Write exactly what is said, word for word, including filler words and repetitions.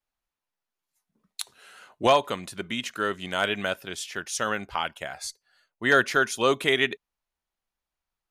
Welcome to the Beech Grove United Methodist Church Sermon Podcast. We are a church located